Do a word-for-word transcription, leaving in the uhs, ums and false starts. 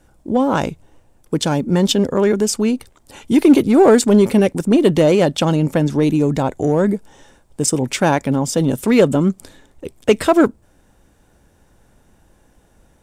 Why? Which I mentioned earlier this week. You can get yours when you connect with me today at johnny and friends radio dot org. This little track, and I'll send you three of them. They cover